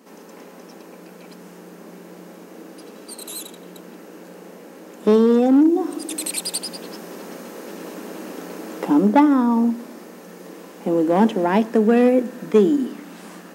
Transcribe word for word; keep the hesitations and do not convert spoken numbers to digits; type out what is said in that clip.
In, come down, and we're going to write the word the.